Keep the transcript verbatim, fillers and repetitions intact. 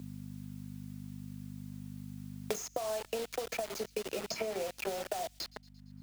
The spy infiltrated the interior through a vent.